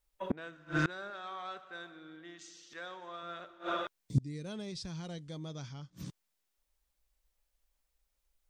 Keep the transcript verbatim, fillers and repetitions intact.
نزاعة للشوى diiranaysa haragga madaxa